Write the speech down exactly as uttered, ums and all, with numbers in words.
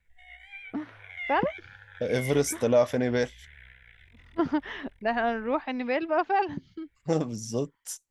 فعلا. ايفرست طلع في نيبال. ده احنا نروح النبال بقى فعلا. بالظبط.